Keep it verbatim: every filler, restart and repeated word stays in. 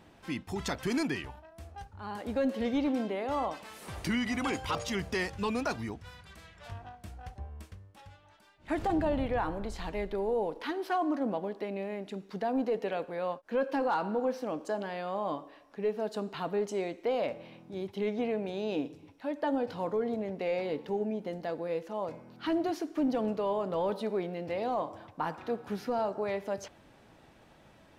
포착됐는데요. 아, 이건 들기름인데요. 들기름을 밥 지을 때 넣는다고요? 혈당 관리를 아무리 잘해도 탄수화물을 먹을 때는 좀 부담이 되더라고요. 그렇다고 안 먹을 수는 없잖아요. 그래서 전 밥을 지을 때 이 들기름이 혈당을 덜 올리는데 도움이 된다고 해서 한두 스푼 정도 넣어주고 있는데요. 맛도 구수하고 해서